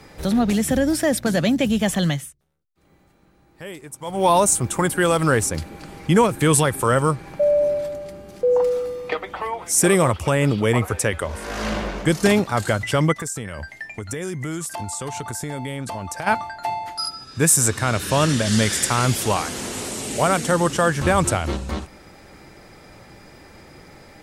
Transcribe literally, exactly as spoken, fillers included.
Los móviles se reduce después de veinte gigas al mes. Hey, it's Bubba Wallace from twenty-three eleven Racing. You know what feels like forever? Sitting on a plane waiting for takeoff. Good thing I've got Chumba Casino. With daily boost and social casino games on tap, this is the kind of fun that makes time fly. Why not turbocharge your downtime?